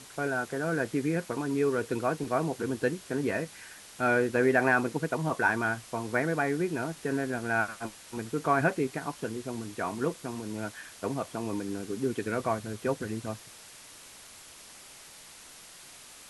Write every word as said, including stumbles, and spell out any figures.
coi là cái đó là chi phí hết khoảng bao nhiêu, rồi từng gói từng gói một để mình tính cho nó dễ. Ờ, tại vì đằng nào mình cũng phải tổng hợp lại mà, còn vé máy bay biết nữa, cho nên là, là mình cứ coi hết đi các option đi, xong mình chọn lúc, xong mình uh, tổng hợp xong rồi mình uh, đưa cho tụi nó coi thôi, chốt rồi đi thôi.